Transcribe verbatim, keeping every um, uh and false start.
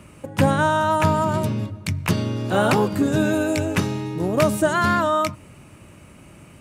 青くもろさ